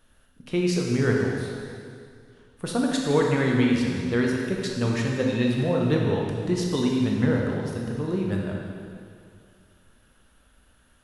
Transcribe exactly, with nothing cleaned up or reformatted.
Case of miracles. For some extraordinary reason, there is a fixed notion that it is more liberal to disbelieve in miracles than to believe in them.